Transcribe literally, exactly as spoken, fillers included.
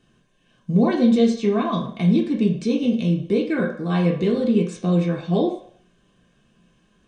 more than just your own. And you could be digging a bigger liability exposure hole